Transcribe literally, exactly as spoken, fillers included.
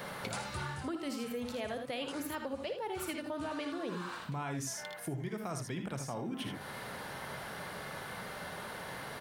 Muitos dizem que ela tem um sabor bem parecido com o do amendoim. Mas formiga faz bem para a saúde?